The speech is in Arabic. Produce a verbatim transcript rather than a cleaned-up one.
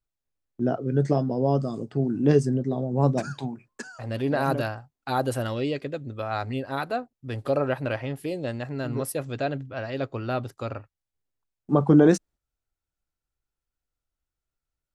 لا، بنطلع مع بعض على طول، لازم نطلع مع بعض على طول. احنا لينا احنا قاعده قاعده سنويه كده، بنبقى عاملين قاعده بنقرر احنا رايحين فين، لان احنا ب... المصيف بتاعنا بيبقى العيله كلها بتقرر. ما كنا لسه